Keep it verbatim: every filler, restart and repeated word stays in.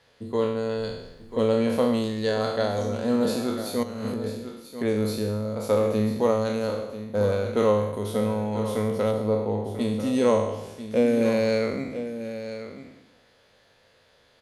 con, con la mia famiglia a casa. È una situazione che credo sia, sarà temporanea, eh, però ecco, sono, sono tornato da poco, quindi ti dirò, eh,